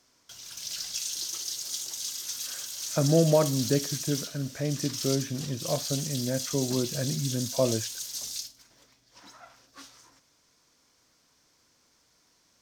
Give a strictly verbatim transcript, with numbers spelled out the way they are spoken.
A more modern, decorative and painted version is often in natural wood and even polished.